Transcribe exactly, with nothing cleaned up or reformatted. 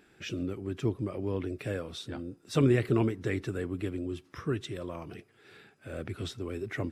That we're talking about a world in chaos. Yeah. And some of the economic data they were giving was pretty alarming uh, because of the way that Trump